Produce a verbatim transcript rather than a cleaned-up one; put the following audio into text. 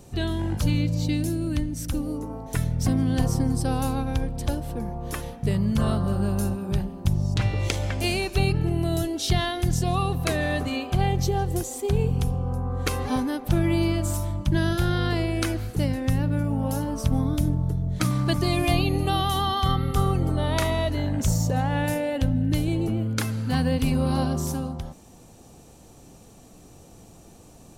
Don't teach you in school. Some lessons are tougher than all the rest. A big moon shines over the edge of the sea on the prettiest night if there ever was one. But there ain't no moonlight inside of me now that you are so